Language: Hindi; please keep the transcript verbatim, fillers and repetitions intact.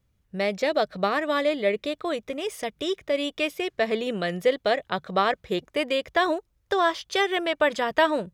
मैं जब अखबार वाले लड़के को इतने सटीक तरीके से पहली मंजिल पर अखबार फेंकते देखता हूँ तो आश्चर्य में पड़ जाता हूँ।